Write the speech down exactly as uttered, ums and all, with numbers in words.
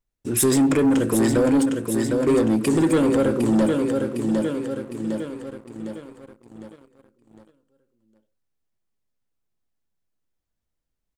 Usted siempre me recomienda buenas, me recomienda buenas. Dígame, ¿qué película me puede recomendar? Me puede recomendar, me puede recomendar, me puede recomendar, me puede recomendar.